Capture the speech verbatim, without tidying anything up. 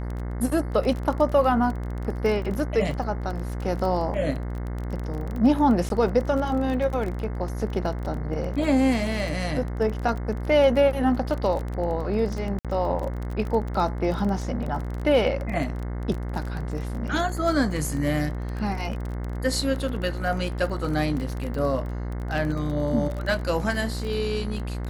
ずっと行ったことがなくてずっと行きたかったんですけど、えええっと、日本ですごいベトナム料理結構好きだったんで、えええ、ずっと行きたくてでなんかちょっとこう友人と行こうかっていう話になって行った感じですね。ああ、そうなんですね。はい。私はちょっとベトナム行ったことないんですけど、あのーうん、なんかお話に聞く